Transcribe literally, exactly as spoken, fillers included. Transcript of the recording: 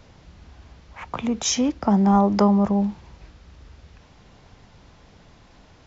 включи канал дом ру